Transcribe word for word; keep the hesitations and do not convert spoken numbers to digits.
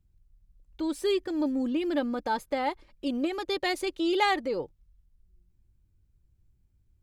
तुस इक ममूली मरम्मत आस्तै इन्ने मते पैसे की लै 'रदे ओ?